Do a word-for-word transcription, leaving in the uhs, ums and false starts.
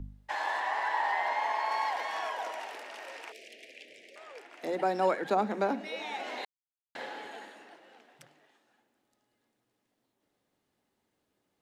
Anybody know what you're talking about?